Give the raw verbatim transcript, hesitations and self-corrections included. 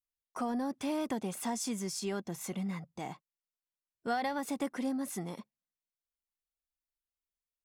この程度で指図しようとするなんて、笑わせてくれますね。